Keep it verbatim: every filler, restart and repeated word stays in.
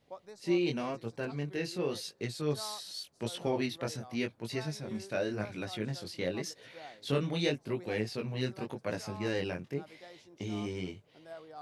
Sí, no, totalmente esos, esos, pues, hobbies, pasatiempos y esas amistades, las relaciones sociales, son muy al truco, ¿eh? Son muy al truco para salir adelante. Eh,